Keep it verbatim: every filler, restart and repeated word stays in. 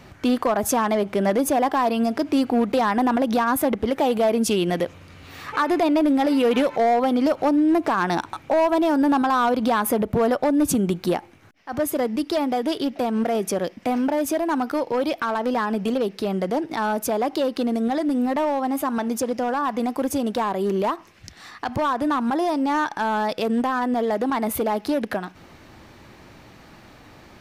തീ കുറച്ചാണ് വെക്കുന്നത്. ചില കാര്യങ്ങൾക്ക് തീ കൂട്ടിയാണ് നമ്മൾ ഗ്യാസ് അടുപ്പിൽ കൈകാര്യം ചെയ്യുന്നത്. അത് തന്നെ നിങ്ങൾ ഈ ഒരു ഓവനിൽ ഒന്ന് കാണുക. ഓവനെ ഒന്ന് നമ്മൾ ആ ഒരു ഗ്യാസ് അടുപ്പ് പോലെ ഒന്ന് ചിന്തിക്കുക. അപ്പോൾ ശ്രദ്ധിക്കേണ്ടത് ഈ ടെമ്പറേച്ചർ ടെമ്പറേച്ചർ നമുക്ക് ഒരു അളവിലാണ് ഇതിൽ വെക്കേണ്ടത്. ചില കേക്കിന് നിങ്ങൾ നിങ്ങളുടെ ഓവനെ സംബന്ധിച്ചിടത്തോളം അതിനെക്കുറിച്ച് എനിക്ക് അറിയില്ല. അപ്പോൾ അത് നമ്മൾ തന്നെ എന്താണെന്നുള്ളത് മനസ്സിലാക്കി എടുക്കണം.